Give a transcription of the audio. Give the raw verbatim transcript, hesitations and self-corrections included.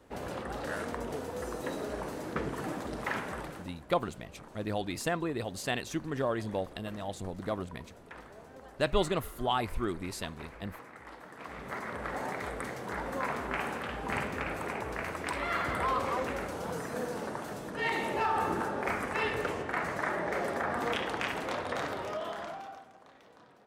the governor's mansion, right? They hold the assembly, they hold the Senate, supermajorities in both, and then they also hold the governor's mansion. That bill's going to fly through the assembly, and